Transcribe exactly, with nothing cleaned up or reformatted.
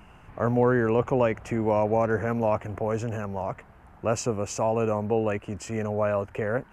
are more your look-alike to uh, water hemlock and poison hemlock. Less of a solid umbel like you'd see in a wild carrot.